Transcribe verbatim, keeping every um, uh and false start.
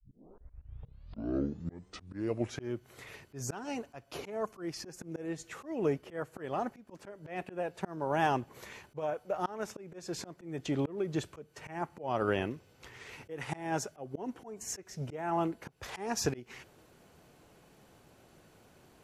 To be able to design a carefree system that is truly carefree. A lot of people term, banter that term around, but honestly, this is something that you literally just put tap water in. It has a one point six gallon capacity.